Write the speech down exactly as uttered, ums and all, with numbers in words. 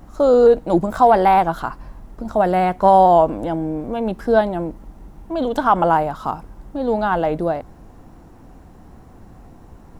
คือหนูเพิ่งเข้าวันแรกอะค่ะเพิ่งเข้าวันแรกก็ยังไม่มีเพื่อนยังไม่รู้จะทำอะไรอะค่ะไม่รู้งานอะไรด้วย